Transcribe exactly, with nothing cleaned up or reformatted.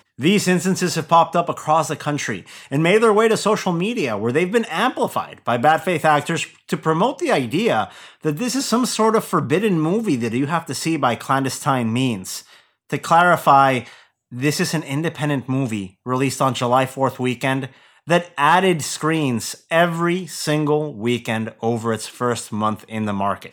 These instances have popped up across the country and made their way to social media, where they've been amplified by bad faith actors to promote the idea that this is some sort of forbidden movie that you have to see by clandestine means. To clarify, this is an independent movie released on July fourth weekend that added screens every single weekend over its first month in the market.